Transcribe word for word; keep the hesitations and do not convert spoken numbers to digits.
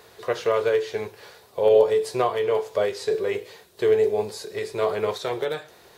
pressurization, or it's not enough basically. Doing it once is not enough. So I'm going to